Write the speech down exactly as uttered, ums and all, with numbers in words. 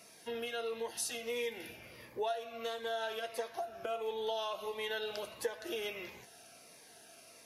من المحسنين وإنما يتقبل الله من المتقين.